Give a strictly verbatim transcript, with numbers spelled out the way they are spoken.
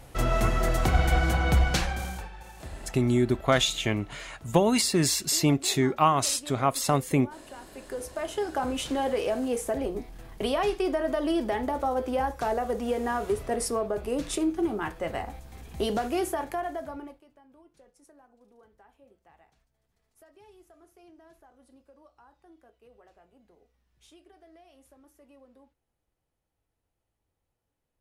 Asking you the question, voices seem to ask to have something. Special Commissioner M A Salim ರಿಯಾಯಿತಿ ದರದಲ್ಲಿ ದಂಡ ಪಾವತಿಯ ಕಾಲಾವಧಿಯನ್ನ ವಿಸ್ತರಿಸುವ ಬಗ್ಗೆ ಚಿಂತನೆ ಮಾಡ್ತೇವೆ. ಈ ಬಗ್ಗೆ ಸರ್ಕಾರದ ಗಮನಕ್ಕೆ ತಂದು ಚರ್ಚಿಸಲಾಗುವುದು ಅಂತ ಹೇಳಿದ್ದಾರೆ. ಸದ್ಯ ಈ ಸಮಸ್ಯೆಯಿಂದ ಸಾರ್ವಜನಿಕರು ಆತಂಕಕ್ಕೆ ಒಳಗಾಗಿದ್ದು ಶೀಘ್ರದಲ್ಲೇ ಈ ಸಮಸ್ಯೆಗೆ ಒಂದು